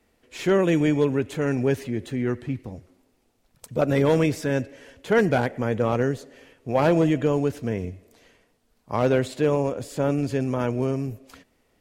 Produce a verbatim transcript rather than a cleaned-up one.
Surely we will return with you to your people. But Naomi said, Turn back, my daughters. Why will you go with me? Are there still sons in my womb?